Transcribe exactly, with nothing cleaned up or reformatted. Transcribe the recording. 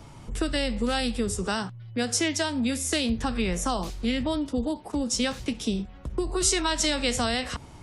초대 무라이 교수가 며칠 전 뉴스 인터뷰에서 일본 도호쿠 지역, 특히 후쿠시마 지역에서의